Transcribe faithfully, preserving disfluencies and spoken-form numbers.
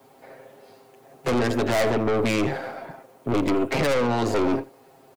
Then there's the drive-in movie. We do carols and